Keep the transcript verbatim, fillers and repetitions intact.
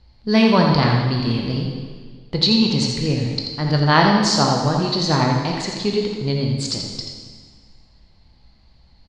Lay one down immediately. The genie disappeared, and Aladdin saw what he desired executed in an instant.